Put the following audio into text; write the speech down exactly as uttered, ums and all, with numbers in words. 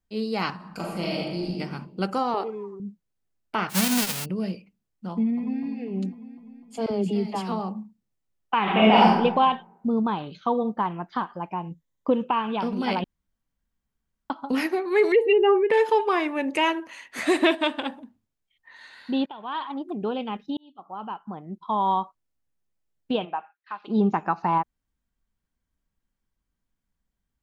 ไม่อยากกาแฟอีกอะค่ะแล้วก็อืมปากไม่เหม็นด้วยเนาะอืมเออใช่ใช่ดีจังชอบป่านเป็นแบบเรียกว่ามือใหม่เข้าวงการมัทฉะละกันคุณปางอยากเออไม่ มีอะไร ไม่ไม่ไม่ไม่ได้เราไม่ได้เข้าใหม่เหมือนกัน ดีแต่ว่าอันนี้เห็นด้วยเลยนะที่บอกว่าแบบเหมือนพอเปลี่ยนแบบคาเฟอีนจากกาแฟ